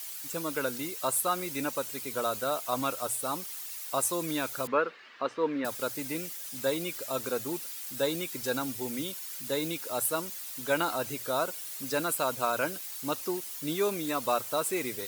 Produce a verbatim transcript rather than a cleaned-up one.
ಮಾಧ್ಯಮಗಳಲ್ಲಿ ಅಸ್ಸಾಮಿ ದಿನಪತ್ರಿಕೆಗಳಾದ ಅಮರ್ ಅಸ್ಸಾಂ, ಅಸೋಮಿಯಾ ಖಬರ್, ಅಸೋಮಿಯಾ ಪ್ರತಿದಿನ್, ದೈನಿಕ್ ಅಗ್ರದೂತ್, ದೈನಿಕ್ ಜನಂಭೂಮಿ, ದೈನಿಕ್ ಅಸಮ್, ಗಣ ಅಧಿಕಾರ್, ಜನಸಾಧಾರಣ್ ಮತ್ತು ನಿಯೋಮಿಯಾ ಬಾರ್ತಾ ಸೇರಿವೆ.